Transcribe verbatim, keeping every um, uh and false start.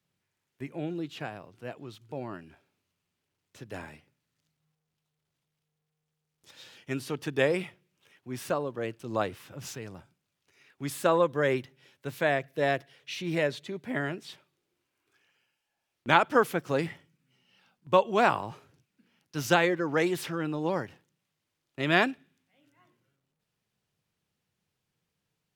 the only child that was born to die. And so today, we celebrate the life of Selah. We celebrate the fact that she has two parents, not perfectly, but well, desire to raise her in the Lord. Amen?